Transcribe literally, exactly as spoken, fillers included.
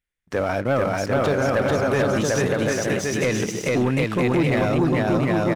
Te va de nuevo, el único cuñado